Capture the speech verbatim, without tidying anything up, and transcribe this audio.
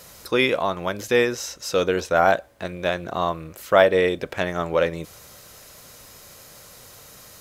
on Wednesdays, so there's that, and then um, Friday, depending on what I need.